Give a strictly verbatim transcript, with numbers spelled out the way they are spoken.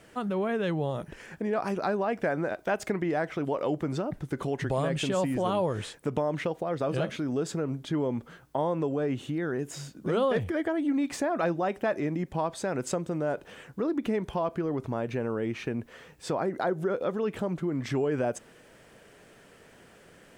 the way they want. And, you know, I, I like that. And that, that's going to be actually what opens up the Culture Connection season. Bombshell Flowers. The Bombshell Flowers. I was yep. actually listening to them on the way here. It's they, really? They've, they've got a unique sound. I like that indie pop sound. It's something that really became popular with my generation. So I, I re- I've really come to enjoy that.